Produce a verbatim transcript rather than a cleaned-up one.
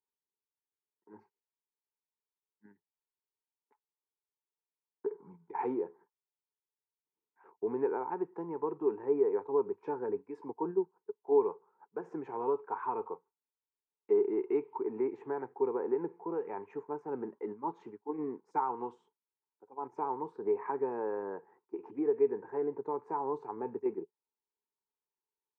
إمم، إمم. دي حقيقة. ومن الألعاب التانية برضه اللي هي يعتبر بتشغّل الجسم كُلّه، الكورة، بس مش عضلات كحركة. آآ آآ إيه الك ليه اشمعنى الكورة بقى؟ لإن الكورة يعني شوف مثلًا من الماتش بيكون ساعة ونُص، فطبعًا ساعة ونُص دي حاجة ك كبيرة جدًا، تخيّل أنت تقعد ساعة ونُص عمّال بتجري.